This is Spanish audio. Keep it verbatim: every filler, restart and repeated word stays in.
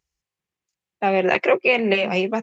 La verdad creo que le va a ir bas